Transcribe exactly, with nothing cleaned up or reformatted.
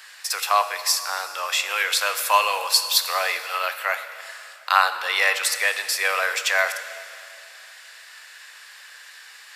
their topics, and uh, you know yourself, follow, subscribe and all that crack, and uh, yeah, just to get into the All Irish chart.